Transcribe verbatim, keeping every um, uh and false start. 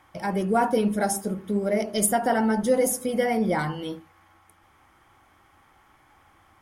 Adeguate infrastrutture è stata la maggiore sfida negli anni.